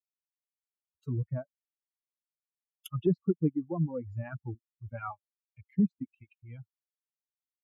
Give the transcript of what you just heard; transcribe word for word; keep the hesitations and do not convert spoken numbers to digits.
to look at. I'll just quickly give one more example with our acoustic kick here.